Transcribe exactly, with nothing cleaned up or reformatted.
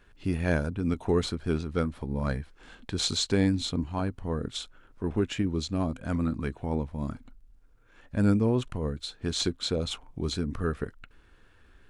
He had, in the course of his eventful life, to sustain some high parts for which he was not eminently qualified, and in those parts his success was imperfect.